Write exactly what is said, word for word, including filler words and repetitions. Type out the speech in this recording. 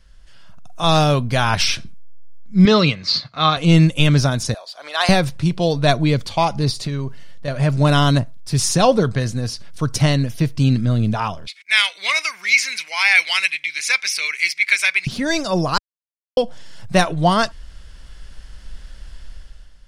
oh gosh, millions uh, in Amazon sales. I mean, I have people that we have taught this to that have went on to sell their business for ten, fifteen million dollars. Now, one of the reasons why I wanted to do this episode is because I've been hearing a lot of people that want